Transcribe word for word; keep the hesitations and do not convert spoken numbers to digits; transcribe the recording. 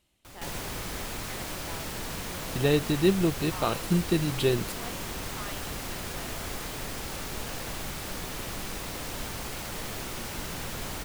Il a été développé par Intelligent.